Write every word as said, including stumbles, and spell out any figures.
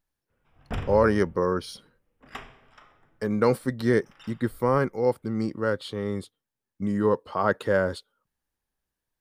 audio bursts. And don't forget, you can find Off the Meat Rat Chain's New York podcast